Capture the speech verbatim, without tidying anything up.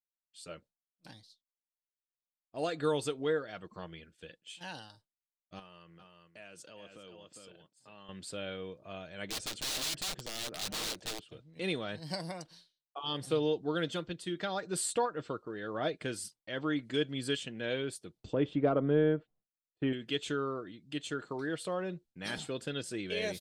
So nice. I like girls that wear Abercrombie and Fitch. Ah. Um, um as L F O wants it. Um, so, uh, and I guess that's what I'm because I, I know what Taylor Swift. Anyway, um, so we're gonna jump into kind of like the start of her career, right? Because every good musician knows the place you got to move to get your get your career started. Nashville, Tennessee, baby. Yes,